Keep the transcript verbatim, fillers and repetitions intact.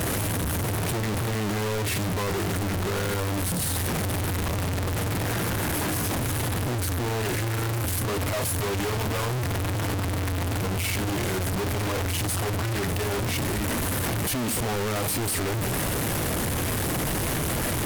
twenty twenty wheel, she bought it with the grams. Looks cool right here, right past the yellow down. And she is looking like she's hungry again. She ate two small wraps yesterday.